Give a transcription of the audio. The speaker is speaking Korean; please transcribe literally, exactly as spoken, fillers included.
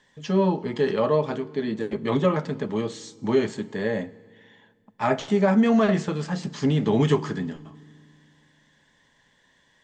쭉 이렇게 여러 가족들이 이제 명절 같은 때 모였, 모여 있을 때 아기가 한 명만 있어도 사실 분위기 너무 좋거든요.